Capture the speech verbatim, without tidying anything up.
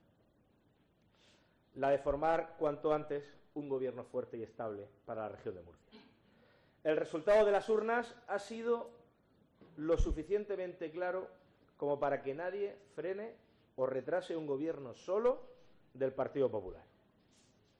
La de formar cuanto antes un gobierno fuerte y estable para la región de Murcia. El resultado de las urnas ha sido lo suficientemente claro como para que nadie frene o retrase un gobierno solo del Partido Popular.